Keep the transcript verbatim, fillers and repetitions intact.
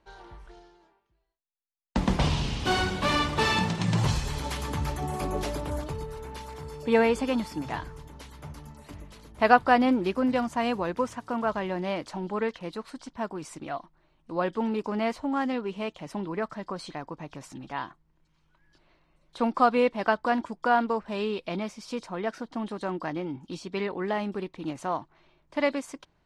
브이오에이 세계뉴스입니다. 백악관은 미군 병사의 월북 사건과 관련해 정보를 계속 수집하고 있으며 월북 미군의 송환을 위해 계속 노력할 것이라고 밝혔습니다. 존 커비 백악관 국가안보회의 엔에스씨 전략소통조정관은 이십일 온라인 브리핑에서 트래비스